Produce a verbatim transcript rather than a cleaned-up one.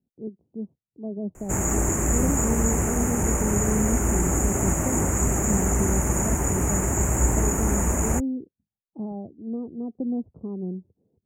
it's just, like I said, uh, not, not the most common